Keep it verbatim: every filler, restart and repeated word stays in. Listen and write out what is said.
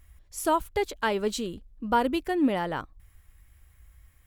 सॉफ्टटचऐवजी barbican मिळाला.